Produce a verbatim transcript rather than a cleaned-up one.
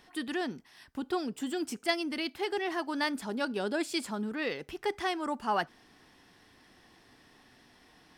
주들은 보통 주중 직장인들이 퇴근을 하고 난 저녁 여덟 시 전후를 피크타임으로 봐왔